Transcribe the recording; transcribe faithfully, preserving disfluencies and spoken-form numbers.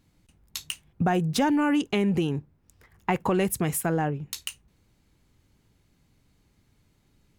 By January ending, I collect my salary.